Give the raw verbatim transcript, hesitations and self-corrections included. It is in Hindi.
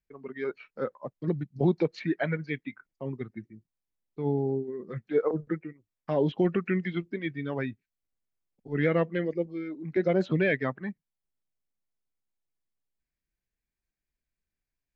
नंबर की, अ, मतलब बहुत अच्छी एनर्जेटिक साउंड करती थी। तो ऑटो ट्यून, हाँ उसको ऑटो ट्यून की जरूरत ही नहीं थी ना भाई। और यार आपने मतलब उनके गाने सुने हैं क्या आपने?